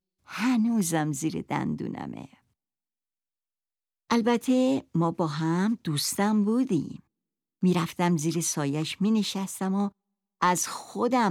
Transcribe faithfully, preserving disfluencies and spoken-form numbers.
هنوزم زیر دندونمه. البته ما با هم دوستم بودیم. میرفتم زیر سایش می نشستم و از خودم